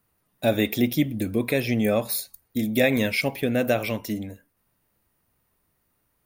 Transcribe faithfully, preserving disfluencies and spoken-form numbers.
Avec l'équipe de Boca Juniors, il gagne un championnat d'Argentine.